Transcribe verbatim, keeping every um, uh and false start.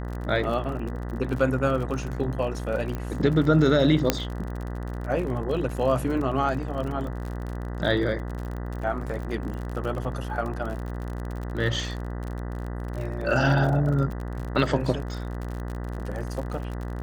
ايوه اه الدب الباندا ده ما بياكلش لحوم خالص فأليف. الدب الباندا ده اليف اصلا. ايوه ما بقول لك، فهو في منه انواع أليفة وانواع لا. ايوه ايوه يا عم تعجبني. طب يلا فكر في حيوان كمان. ماشي. آه، آه انا فكرت. انت عايز تفكر؟